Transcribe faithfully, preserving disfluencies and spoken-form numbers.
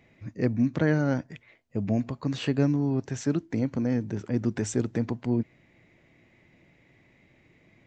É bom pra, é bom pra quando chegar no terceiro tempo, né? De- Aí do terceiro tempo pro